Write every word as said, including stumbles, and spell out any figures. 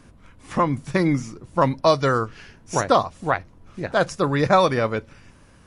from things, from other right. stuff. Right. Yeah. That's the reality of it.